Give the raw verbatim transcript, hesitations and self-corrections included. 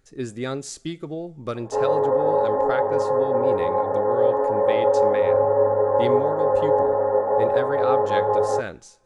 is the unspeakable but intelligible and practicable meaning of the world conveyed to man, the immortal pupil in every object of sense,